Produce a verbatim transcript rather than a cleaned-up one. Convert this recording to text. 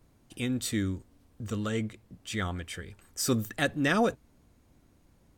into the leg geometry. So at now, at